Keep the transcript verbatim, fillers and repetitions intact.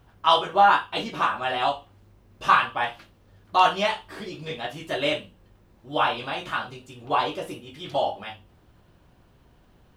เอาเป็นว่าไอ้ที่ผ่านมาแล้วผ่านไปตอนนี้คืออีกหนึ่งอาทิตย์จะเล่นไหวไหมถามจริงๆไหวกับสิ่งที่พี่บอกไหม